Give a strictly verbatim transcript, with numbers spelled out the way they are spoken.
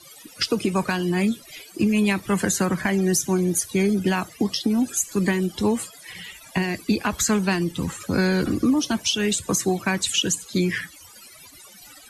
sztuki wokalnej imienia profesor Haliny Słonickiej dla uczniów, studentów i absolwentów. Można przyjść, posłuchać wszystkich